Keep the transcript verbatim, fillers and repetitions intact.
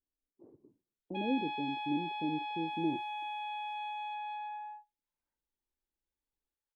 An older gentleman tends to his neck.